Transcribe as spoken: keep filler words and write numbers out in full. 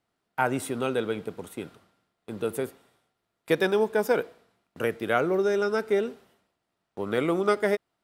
adicional del veinte por ciento. Entonces, ¿qué tenemos que hacer? Retirarlo del anaquel, ponerlo en una cajeta